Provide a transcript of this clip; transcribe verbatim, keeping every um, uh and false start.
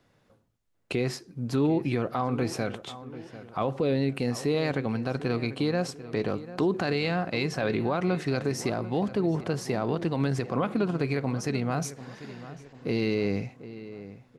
que es Do Your Own Research. A vos puede venir quien sea y recomendarte lo que quieras, pero tu tarea es averiguarlo y fijarte si a vos te gusta, si a vos te convence, por más que el otro te quiera convencer y más, eh,